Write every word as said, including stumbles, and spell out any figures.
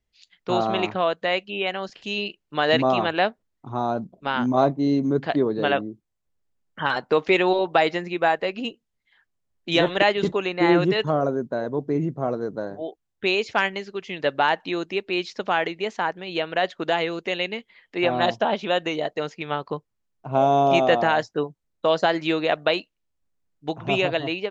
तो उसमें हाँ लिखा होता है कि है ना उसकी मदर की माँ। मतलब हाँ, माँ, माँ की ख- मृत्यु हो मतलब जाएगी। हाँ, तो फिर वो बाई चांस की बात है कि वो यमराज पेज, उसको लेने आए पेज ही होते हैं, तो फाड़ देता है, वो पेज ही फाड़ देता है। वो पेज फाड़ने से कुछ नहीं होता, बात ये होती है पेज तो फाड़ ही दिया, साथ में यमराज खुद आए होते हैं लेने, तो यमराज हाँ तो आशीर्वाद दे जाते हैं उसकी माँ को कि हाँ तथास्तु, सौ साल जियोगे। अब भाई बुक भी क्या कर हाँ। लेगी,